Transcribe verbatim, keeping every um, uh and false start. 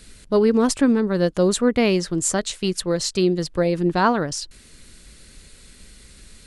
But we must remember that those were days when such feats were esteemed as brave and valorous.